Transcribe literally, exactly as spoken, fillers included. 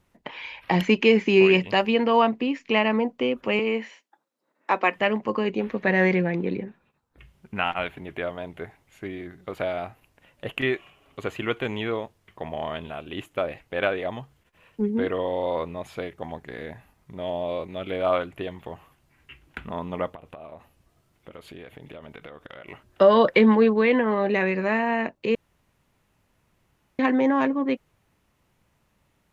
Así que si Oye, estás viendo One Piece, claramente puedes apartar un poco de tiempo para ver Evangelion. nada, definitivamente. Sí, o sea, es que, o sea, sí lo he tenido como en la lista de espera, digamos, Ujú. pero no sé, como que no, no le he dado el tiempo, no, no lo he apartado, pero sí, definitivamente tengo que verlo. Oh, es muy bueno, la verdad, es al menos algo de